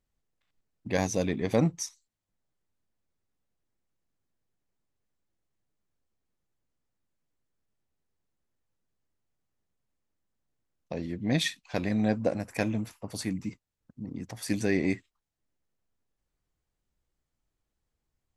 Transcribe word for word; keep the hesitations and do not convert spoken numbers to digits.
جاهزة للإيفنت؟ طيب ماشي، خلينا نبدأ نتكلم في التفاصيل دي. يعني تفاصيل زي إيه؟